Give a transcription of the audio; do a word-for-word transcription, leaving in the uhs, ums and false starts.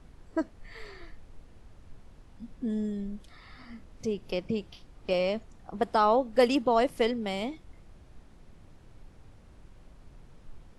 हम्म, ठीक है ठीक है। बताओ, गली बॉय फिल्म में